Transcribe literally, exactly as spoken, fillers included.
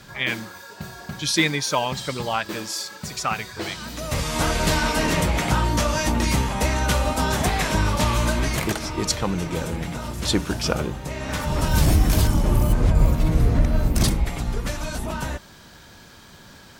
and just seeing these songs come to life is it's exciting for me. It's, it's coming together. I'm super excited.